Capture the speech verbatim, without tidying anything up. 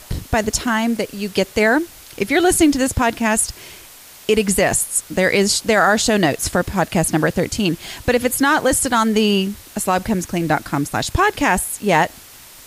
by the time that you get there. If you're listening to this podcast, it exists. There is there are show notes for podcast number thirteen. But if it's not listed on the a slob comes clean dot com slash podcasts yet,